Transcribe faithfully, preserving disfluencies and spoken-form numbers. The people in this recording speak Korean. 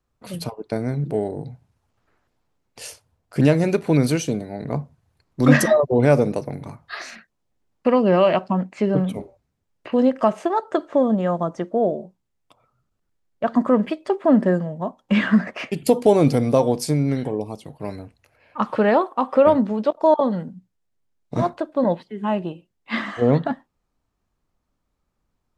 응. 잡을 때는 뭐 그냥 핸드폰은 쓸 수 있는 건가? 문자로 해야 된다던가. 그러게요. 약간 지금 그렇죠. 보니까 스마트폰이어가지고 약간 그럼 피처폰 되는 건가? 이렇게. 피처폰은 된다고 치는 걸로 하죠. 그러면. 아, 그래요? 아, 네. 그럼 무조건 스마트폰 없이 살기. 왜요?